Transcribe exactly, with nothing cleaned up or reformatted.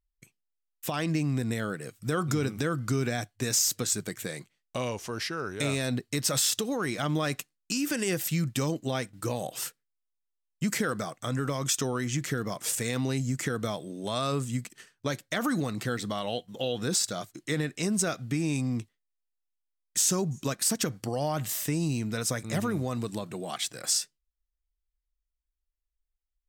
finding the narrative. They're good mm-hmm. at, they're good at this specific thing. Oh, for sure. Yeah. And it's a story. I'm like, even if you don't like golf, you care about underdog stories. You care about family. You care about love. You like everyone cares about all, all this stuff. And it ends up being so like such a broad theme that it's like mm-hmm. everyone would love to watch this.